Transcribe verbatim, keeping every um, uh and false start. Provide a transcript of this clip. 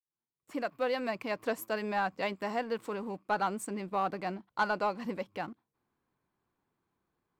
Till att börja med kan jag trösta dig med att jag inte heller får ihop balansen i vardagen alla dagar i veckan.